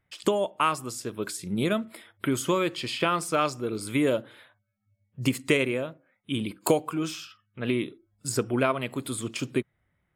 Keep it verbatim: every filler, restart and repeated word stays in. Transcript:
Що аз да се вакцинирам, при условие, че шанс аз да развия дифтерия или коклюш, нали, заболявания, които звучат